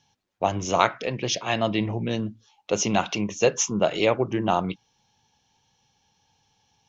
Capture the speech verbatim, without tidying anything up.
Wann sagt endlich einer den Hummeln, dass sie nach den Gesetzen der Aerodynamik